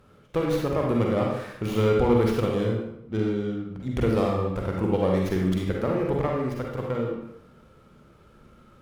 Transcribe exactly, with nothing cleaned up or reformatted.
To jest naprawdę mega, że po lewej stronie yy, impreza taka klubowa, więcej ludzi i tak dalej, a po prawej jest tak trochę